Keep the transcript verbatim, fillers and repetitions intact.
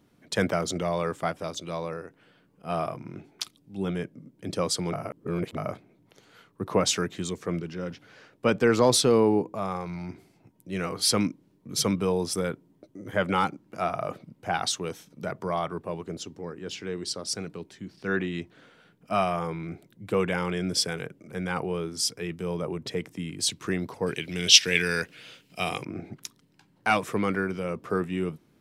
ten thousand dollars, five thousand dollars um, limit until someone uh, uh, requests a recusal from the judge. But there's also, um, you know, some some bills that have not uh, passed with that broad Republican support. Yesterday we saw Senate Bill two thirty um, go down in the Senate, and that was a bill that would take the Supreme Court administrator um, out from under the purview of